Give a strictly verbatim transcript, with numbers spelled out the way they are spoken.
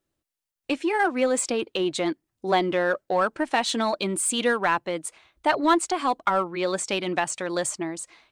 If you're a real estate agent, lender, or professional in Cedar Rapids that wants to help our real estate investor listeners